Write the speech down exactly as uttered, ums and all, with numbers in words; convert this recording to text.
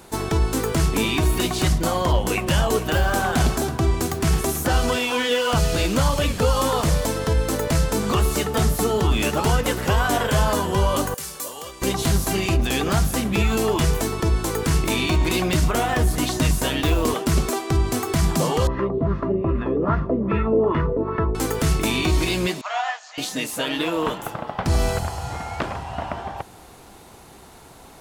И встречать новый до утра. Самый улетный Новый год. Гости танцуют, водят хоровод. Вот и часы двенадцать бьют, и гремит праздничный салют. Вот и часы двенадцать бьют, и гремит праздничный салют.